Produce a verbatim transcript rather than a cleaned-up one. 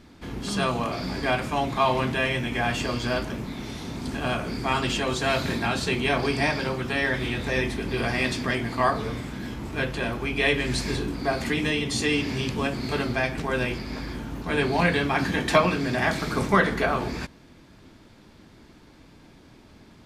So uh, I got a phone call one day, and the guy shows up, and uh, finally shows up, and I said, yeah, we have it over there, and the athletics would do a handspring and a cartwheel. But uh, we gave him about three million seed, and he went and put them back to where they, where they wanted him. I could have told him in Africa where to go.